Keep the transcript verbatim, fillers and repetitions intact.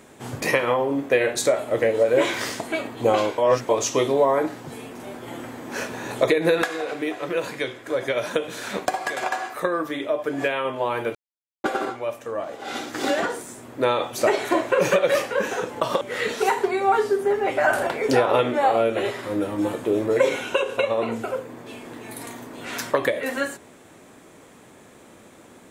Down there. Stop. Okay, right there. No, or, or a squiggle line. Okay, no, no, no. I mean, I mean like a like a, like a curvy up and down line that's from left to right. This? No, stop. Okay. um, you have to be more specific. I don't know what you're yeah, I'm. About. I know. I know. I'm not doing very good. Um. Okay. Is this?